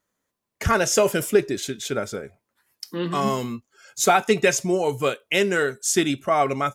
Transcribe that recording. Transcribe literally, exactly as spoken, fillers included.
kind of self-inflicted, should should I say? Mm-hmm. Um, so I think that's more of an inner city problem. I